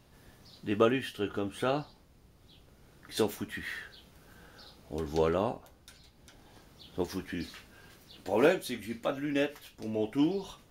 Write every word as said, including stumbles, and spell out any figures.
des balustres comme ça qui sont foutus. On le voit là, ils sont foutus. Le problème c'est que j'ai pas de lunettes pour mon tour,